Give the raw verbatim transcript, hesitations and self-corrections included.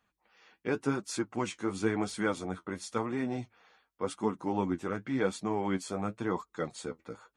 Это цепочка взаимосвязанных представлений, поскольку логотерапия основывается на трех концептах